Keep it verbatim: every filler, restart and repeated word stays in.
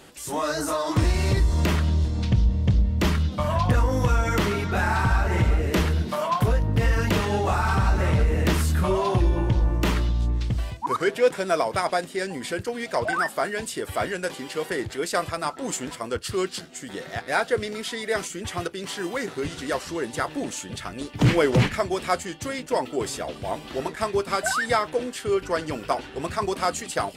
Swan's on me. Don't worry about it. Put down your wallet. It's cool. 可回折腾了老大半天，女神终于搞定那烦人且烦人的停车费，折向她那不寻常的车址去也。呀，这明明是一辆寻常的宾士，为何一直要说人家不寻常呢？因为我们看过她去追撞过小黄，我们看过她欺压公车专用道，我们看过她去抢